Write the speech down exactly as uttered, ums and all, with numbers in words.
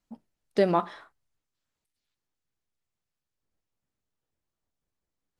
对吗？